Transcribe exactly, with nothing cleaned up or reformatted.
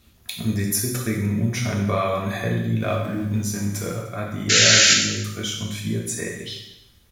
Die zwittrigen, unscheinbaren, hell-lila Blüten sind radiärsymmetrisch und vierzählig.